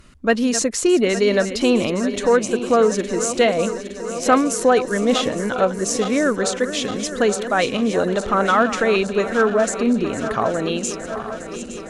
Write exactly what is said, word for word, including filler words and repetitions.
But he succeeded in obtaining, towards the close of his stay, some slight remission of the severe restrictions placed by England upon our trade with her West Indian colonies.